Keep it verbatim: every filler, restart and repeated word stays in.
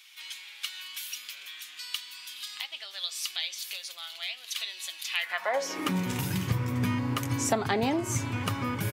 I think a little spice goes a long way. Let's put in some Thai peppers, some onions,